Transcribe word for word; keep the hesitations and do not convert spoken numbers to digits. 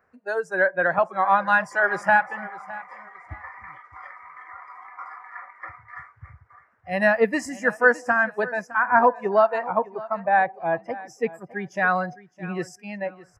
those that are, that are helping our online service happen. And uh, if this is your first time with us, I, I hope you love it. I hope you'll come back. Uh, take the Stick for Three challenge. You can just scan that